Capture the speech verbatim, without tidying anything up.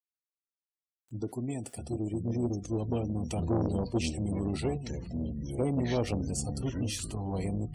Документ, который регулирует глобальную торговлю обычными вооружениями, крайне важен для сотрудничества в военной